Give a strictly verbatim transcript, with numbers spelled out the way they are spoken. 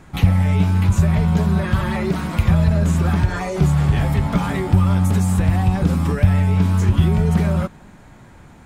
Take the knife, cut a slice. Everybody wants to celebrate.